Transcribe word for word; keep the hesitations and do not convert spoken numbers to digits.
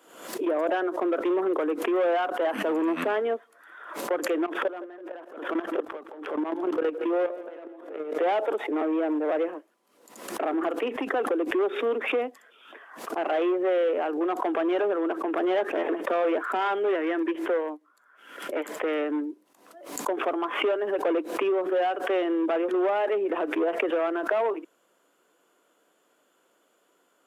y ahora nos convertimos en colectivo de arte hace algunos años, porque no solamente las personas que conformamos el colectivo éramos de teatro, sino habían de varias ramas artísticas. El colectivo surge a raíz de algunos compañeros y algunas compañeras que habían estado viajando y habían visto este, conformaciones de colectivos de arte en varios lugares y las actividades que llevaban a cabo.